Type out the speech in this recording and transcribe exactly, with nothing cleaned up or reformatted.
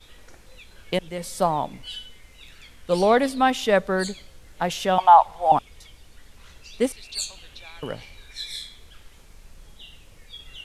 in this psalm. The Lord is my shepherd, I shall not want. This is Jehovah Jireh.